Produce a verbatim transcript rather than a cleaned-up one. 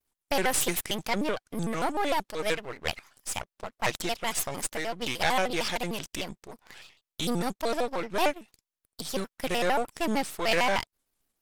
Pero si es que en cambio no voy a poder volver, o sea, por cualquier razón estoy obligada a viajar en el tiempo y no puedo volver, yo creo que me fuera